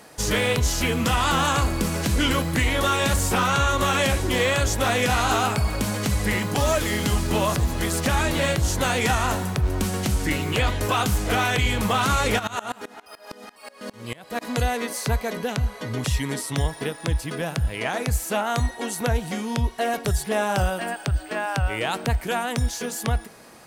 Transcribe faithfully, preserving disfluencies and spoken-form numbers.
Женщина, любимая, самая нежная, ты боль и любовь бесконечная, ты неповторимая. Мне так нравится, когда мужчины смотрят на тебя, я и сам узнаю этот взгляд. Я так раньше смотрел.